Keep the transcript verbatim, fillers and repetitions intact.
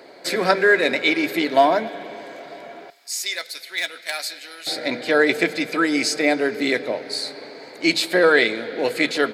two hundred eighty feet long, seat up to three hundred passengers, and carry fifty-three standard vehicles. Each ferry will feature